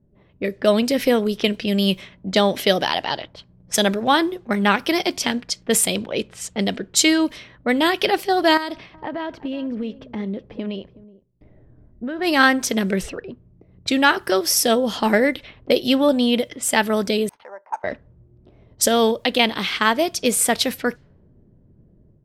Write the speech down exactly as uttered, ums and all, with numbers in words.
You're going to feel weak and puny. Don't feel bad about it. So number one, we're not going to attempt the same weights. And number two, we're not going to feel bad about being weak and puny. Moving on to number three. Do not go so hard that you will need several days to recover. So again, a habit is such a for-